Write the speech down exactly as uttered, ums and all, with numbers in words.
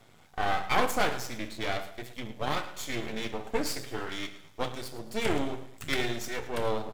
Uh, outside the C D T F, if you want to enable quiz security, what this will do is it will